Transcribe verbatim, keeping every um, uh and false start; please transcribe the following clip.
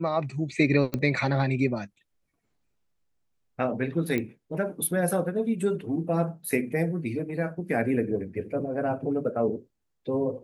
में आप धूप सेक रहे होते हैं खाना खाने के बाद। हाँ बिल्कुल सही। मतलब उसमें ऐसा होता है ना कि जो धूप आप सेकते हैं वो धीरे धीरे आपको प्यारी लगने लगती है। मतलब अगर आपको मैं बताऊँ तो